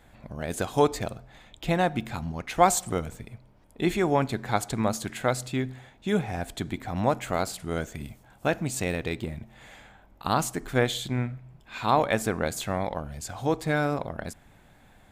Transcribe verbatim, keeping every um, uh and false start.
or as a hotel, can I become more trustworthy? If you want your customers to trust you, you have to become more trustworthy. Let me say that again. Ask the question, how as a restaurant or as a hotel or as